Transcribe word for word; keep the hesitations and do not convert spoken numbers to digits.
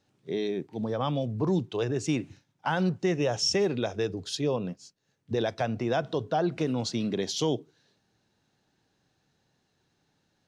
eh, como llamamos, bruto, es decir, antes de hacer las deducciones de la cantidad total que nos ingresó